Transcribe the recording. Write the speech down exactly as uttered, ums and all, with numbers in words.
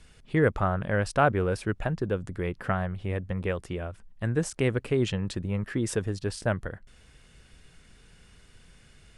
Hereupon Aristobulus repented of the great crime he had been guilty of, and this gave occasion to the increase of his distemper.